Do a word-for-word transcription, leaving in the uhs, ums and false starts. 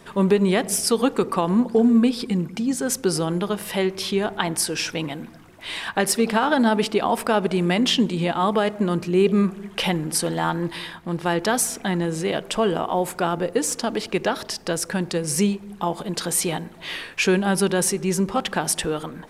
und bin jetzt zurückgekommen, um mich in dieses besondere Feld hier einzuschwingen. Als Vikarin habe ich die Aufgabe, die Menschen, die hier arbeiten und leben, kennenzulernen. Und weil das eine sehr tolle Aufgabe ist, habe ich gedacht, das könnte Sie auch interessieren. Schön also, dass Sie diesen Podcast hören.